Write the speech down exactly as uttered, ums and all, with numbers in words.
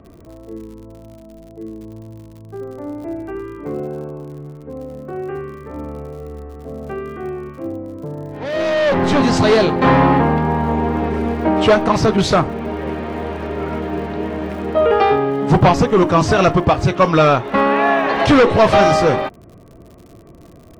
Dieu d'Israël, tu as un cancer du sein. Vous pensez que le cancer là peut partir comme là? Tu le crois, frère et soeur?